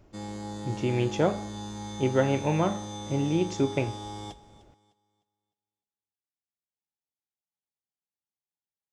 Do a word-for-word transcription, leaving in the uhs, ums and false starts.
Jimmy Chok, Ibrahim Omar, and Lee Tzu Pheng.